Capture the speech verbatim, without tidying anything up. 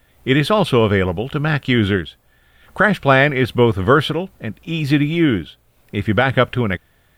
It is also available to Mac users. CrashPlan is both versatile and easy to use. If you back up to an